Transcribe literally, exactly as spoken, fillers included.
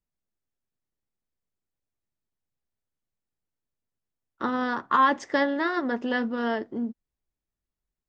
आ, आजकल ना मतलब